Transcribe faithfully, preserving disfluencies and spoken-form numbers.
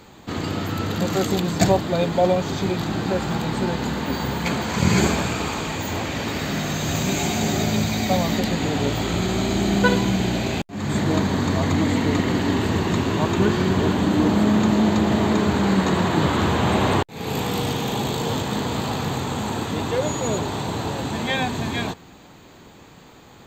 Nefesinizi toplayın, balon şişirir gibi kesmeden sürekli. Tamam, teşekkür ederim. altmış. Siz gelin, siz gelin.